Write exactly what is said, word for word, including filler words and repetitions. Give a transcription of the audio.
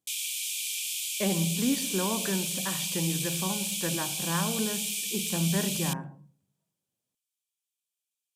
En pli slogans astgan ils affons da dar praulas e zambergiar.